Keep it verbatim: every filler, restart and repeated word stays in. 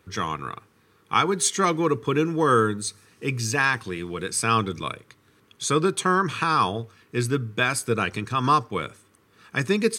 genre. I would struggle to put in words exactly what it sounded like. So the term howl is the best that I can come up with. I think it's